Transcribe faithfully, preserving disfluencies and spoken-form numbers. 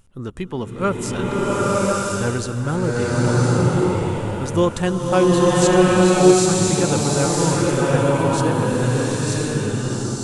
And the people of Earth said, "There is a melody among them, as though ten thousand strings all sang together with their horns that went from step to